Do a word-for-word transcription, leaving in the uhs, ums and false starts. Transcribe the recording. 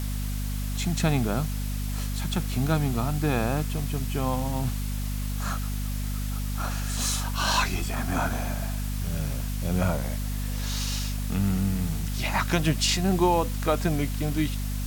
칭찬인가요? 살짝 긴가민가 한데 점점점. 아, 이게 애매하네. 네, 애매하네. 음, 약간 좀 치는 것 같은 느낌도